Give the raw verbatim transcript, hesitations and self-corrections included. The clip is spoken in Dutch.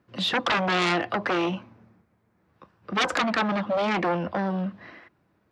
zoeken naar, oké, okay, wat kan ik allemaal nog meer doen om